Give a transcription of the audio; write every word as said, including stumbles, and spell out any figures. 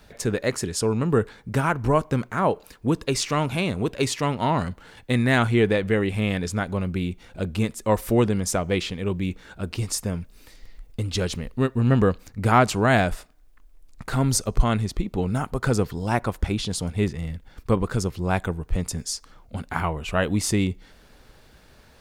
to the Exodus. So remember, God brought them out with a strong hand, with a strong arm. And now here that very hand is not going to be against or for them in salvation. It'll be against them in judgment. Re- remember, God's wrath comes upon his people, not because of lack of patience on his end, but because of lack of repentance on ours, right? We see